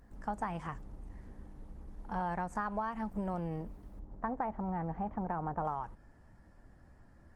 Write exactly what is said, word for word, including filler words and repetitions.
เข้าใจค่ะ เอ่อ เราทราบว่าทางคุณนนท์ตั้งใจทำงานให้ทางเรามาตลอด